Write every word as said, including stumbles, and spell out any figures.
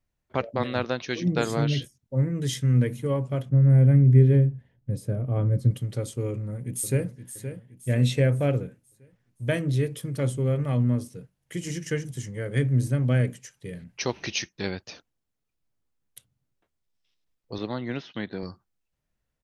Yani Apartmanlardan onun çocuklar var. dışındaki, onun dışındaki o apartmana herhangi biri mesela Ahmet'in tüm tasolarını ütse yani şey yapardı. Bence tüm tasolarını almazdı. Küçücük çocuktu çünkü abi. Hepimizden baya küçüktü yani. Çok küçüktü, evet. O zaman Yunus muydu o?